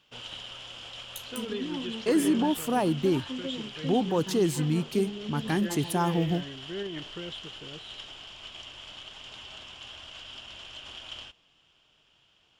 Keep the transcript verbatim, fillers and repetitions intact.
Ezigbo Fraịde bụ ụbọchị ezumike maka ncheta ahụhụ.